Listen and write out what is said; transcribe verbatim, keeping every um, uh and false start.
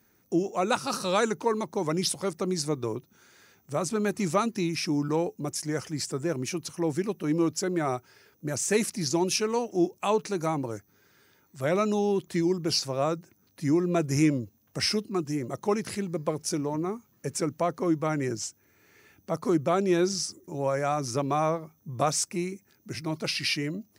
הוא הלך אחריי לכל מקום, ואני סוחב את המזוודות, ואז באמת הבנתי שהוא לא מצליח להסתדר. מישהו צריך להוביל אותו, אם הוא יוצא מה, מהסייפטי זון שלו, הוא אאוט לגמרי. והיה לנו טיול בספרד, טיול מדהים, פשוט מדהים. הכל התחיל בברצלונה, אצל פאקו איבניאז. פאקו איבניאז, הוא היה זמר בסקי בשנות ה-שישים,